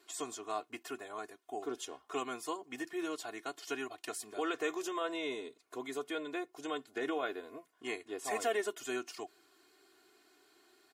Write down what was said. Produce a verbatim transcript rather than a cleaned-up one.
선수가 밑으로 내려가야 됐고 그렇죠. 그러면서 미드필더 자리가 두 자리로 바뀌었습니다. 원래 대구주만이 거기서 뛰었는데 구주만이 또 내려와야 되는 예, 예 세 자리에서 두 자리로 줄었고